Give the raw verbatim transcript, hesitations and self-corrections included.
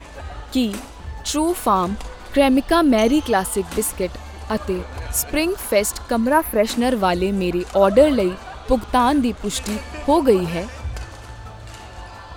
ਕੀ true farm, Cremica Marie classic biscuit ਅਤੇ spring fest ਕਮਰਾ freshener ਵਾਲੇ ਮੇਰੇ ਆਰਡਰ ਲਈ ਭੁਗਤਾਨ ਦੀ ਪੁਸ਼ਟੀ ਹੋ ਗਈ ਹੈ?